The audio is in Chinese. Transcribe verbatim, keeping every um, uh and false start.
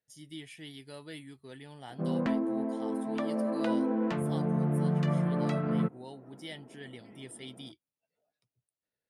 基地是一个位于格陵兰岛北部卡苏伊特萨普自治市的美国无建制领地飞地。